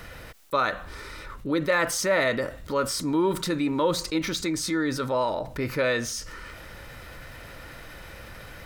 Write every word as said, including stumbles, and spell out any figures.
But with that said, let's move to the most interesting series of all, because